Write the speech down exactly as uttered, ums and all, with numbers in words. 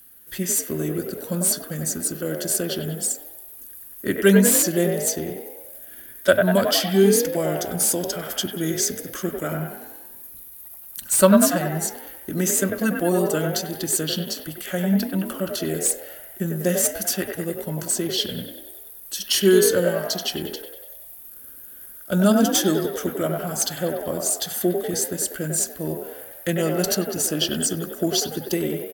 peacefully with the consequences of our decisions. It brings serenity, that much used word and sought after grace of the programme. Sometimes it may simply boil down to the decision to be kind and courteous in this particular conversation, to choose our attitude. Another tool the programme has to help us to focus this principle in our little decisions in the course of the day